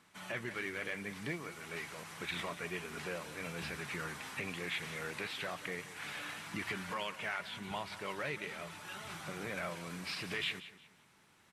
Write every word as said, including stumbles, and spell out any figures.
Everybody who had anything to do with it illegal, which is what they did in the bill. You know, they said if you're English and you're a disc jockey, you can broadcast from Moscow radio, you know, and sedition.